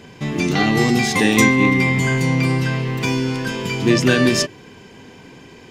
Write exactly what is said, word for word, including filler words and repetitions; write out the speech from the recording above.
and I wanna stay here. Please let me stay.